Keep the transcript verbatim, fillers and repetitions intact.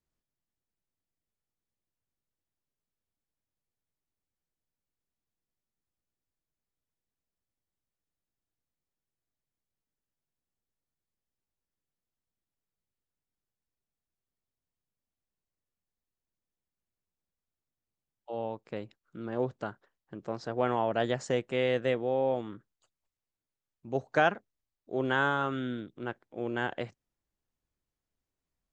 Ok, me gusta. Entonces, bueno, ahora ya sé que debo mm, buscar una, mm, una, una